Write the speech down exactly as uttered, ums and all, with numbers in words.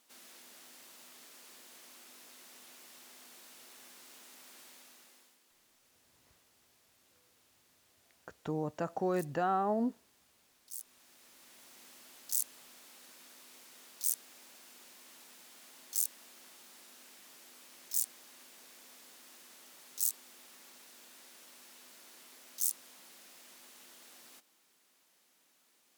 Кто такой Даун?